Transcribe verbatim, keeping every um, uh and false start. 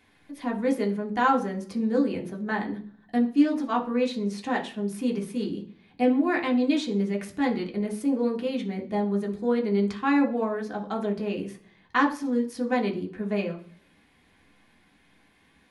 have risen from thousands to millions of men, and fields of operations stretch from sea to sea, and more ammunition is expended in a single engagement than was employed in entire wars of other days, absolute serenity prevailed.